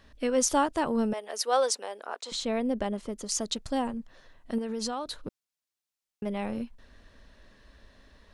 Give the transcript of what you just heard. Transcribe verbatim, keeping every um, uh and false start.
It was thought that women as well as men ought to share in the benefits of such a plan, and the result was preliminary.